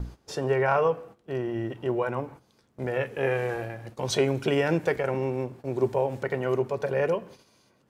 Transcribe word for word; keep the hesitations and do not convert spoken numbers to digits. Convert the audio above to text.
Se han llegado y, y bueno, me eh, conseguí un cliente que era un, un, grupo, un pequeño grupo hotelero